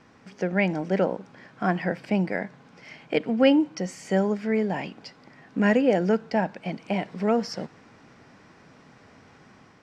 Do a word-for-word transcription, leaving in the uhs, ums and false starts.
the ring a little on her finger. It winked a silvery light. Maria looked up, and Aunt Rosa